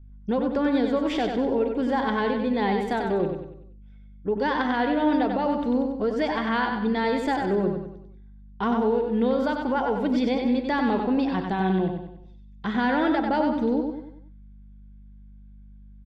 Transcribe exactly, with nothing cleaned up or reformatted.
n'obutonyezo bushatu orikuza ahari binayisa road. Ruga ahari roundabout oze aha binayisa road. Aho noza kuba ovugire mita makumi atano. Aha roundabout